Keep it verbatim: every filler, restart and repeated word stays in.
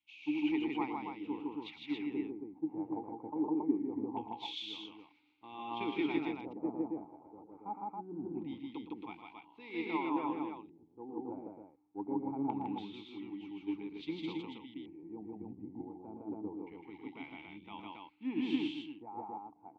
蔬菜的外衣做了强烈的，吃起来口口口口有有有好好吃啊！啊，所以对来讲，它是牡蛎冻饭，这一道料理都在我跟潘老师师傅一出这个新手必备，用用帝国三步骤学会百灵道日式家常菜。